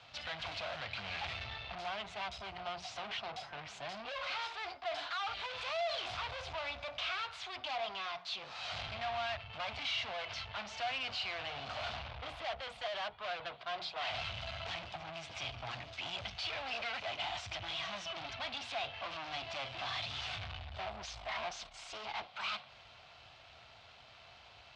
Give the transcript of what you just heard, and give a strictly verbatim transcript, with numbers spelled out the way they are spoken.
Spend some time at community. I'm not exactly the most social person. You haven't been out for days! I was worried the cats were getting at you. You know what? Life is short. I'm starting a cheerleading club. This episode up or the punchline. I always did want to be a cheerleader. I asked my husband, what'd you say? Over my dead body. That was fast. See you at practice.